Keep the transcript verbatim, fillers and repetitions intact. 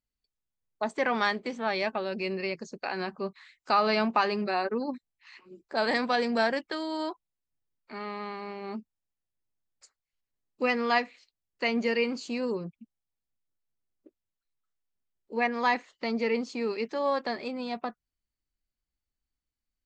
Pasti romantis lah ya kalau genre kesukaan aku. Kalau yang paling baru, kalau yang paling baru tuh hmm, When Life Tangerines You. When Life Tangerines You itu ten- ini apa